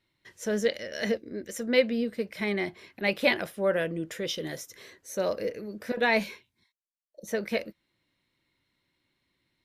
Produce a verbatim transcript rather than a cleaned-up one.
So is it, so maybe you could kind of, and I can't afford a nutritionist. So it- could I, so can,